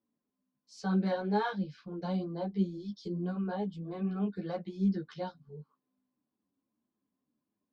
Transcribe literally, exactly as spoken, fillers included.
Saint Bernard y fonda une abbaye qu'il nomma du même nom que l'abbaye de Clairvaux.